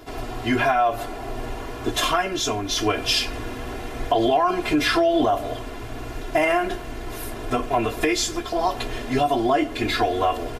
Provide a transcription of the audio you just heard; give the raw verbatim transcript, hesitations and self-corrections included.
You have the time zone switch, alarm control level, and the, on the face of the clock, you have a light control level.